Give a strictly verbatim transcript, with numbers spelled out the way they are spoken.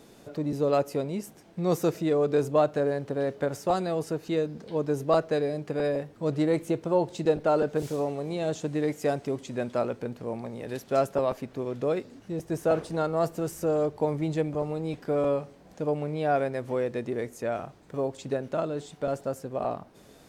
Izolaționist. Nu o să fie o dezbatere între persoane, o să fie o dezbatere între o direcție pro-occidentală pentru România și o direcție anti-occidentală pentru România. Despre asta va fi turul doi. Este sarcina noastră să convingem românii că România are nevoie de direcția pro-occidentală și pe asta se va